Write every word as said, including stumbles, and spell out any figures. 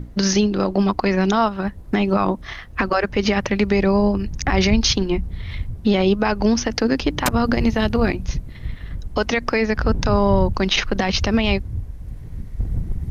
introduzindo alguma coisa nova, né? Igual agora o pediatra liberou a jantinha. E aí bagunça tudo que estava organizado antes. Outra coisa que eu tô com dificuldade também é